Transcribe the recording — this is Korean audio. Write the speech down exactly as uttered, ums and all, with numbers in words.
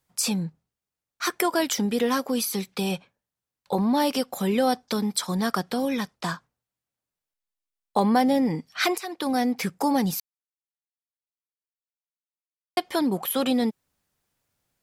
아침 학교 갈 준비를 하고 있을 때 엄마에게 걸려왔던 전화가 떠올랐다. 엄마는 한참 동안 듣고만 있었다. 반대편 목소리는